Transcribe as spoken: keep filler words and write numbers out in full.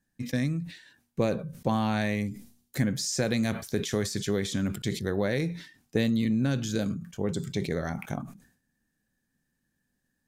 anything, but by kind of setting up the choice situation in a particular way, then you nudge them towards a particular outcome.